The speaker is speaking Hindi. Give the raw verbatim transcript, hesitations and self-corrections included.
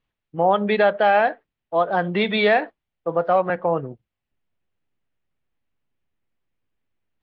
मौन भी रहता है और अंधी भी है। तो बताओ मैं कौन हूँ।